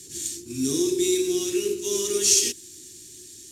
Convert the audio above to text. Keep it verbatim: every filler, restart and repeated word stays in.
নবী মোর পরশ